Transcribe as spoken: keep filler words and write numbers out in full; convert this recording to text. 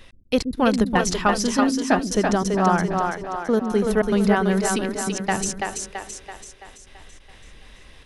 It is one of the best houses in town, said Danglars, flippantly throwing down the receipt on his desk.